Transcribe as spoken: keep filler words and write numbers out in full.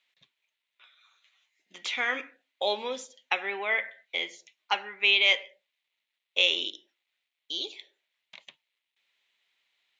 The term almost everywhere is abbreviated A E.